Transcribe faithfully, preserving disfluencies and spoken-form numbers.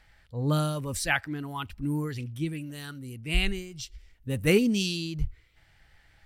love of Sacramento entrepreneurs and giving them the advantage that they need